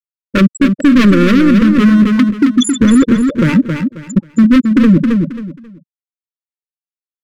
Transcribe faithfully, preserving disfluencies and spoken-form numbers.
Elle s'active alors dans une artificielle et froide, active solide.